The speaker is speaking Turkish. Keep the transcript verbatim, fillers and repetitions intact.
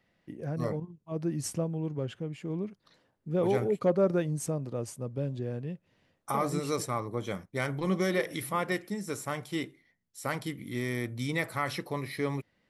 Yani Doğru. onun adı İslam olur, başka bir şey olur ve o Hocam o kadar da insandır aslında bence yani. Yani ağzınıza işte sağlık hocam. Yani bunu böyle ifade ettiğinizde sanki sanki e, dine karşı konuşuyormuş.